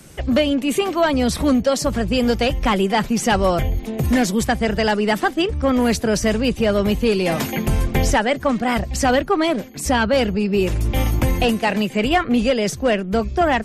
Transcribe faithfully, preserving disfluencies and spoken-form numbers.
veinticinco años juntos ofreciéndote calidad y sabor. Nos gusta hacerte la vida fácil con nuestro servicio a domicilio. Saber comprar, saber comer, saber vivir. En Carnicería Miguel Escuer, Doctor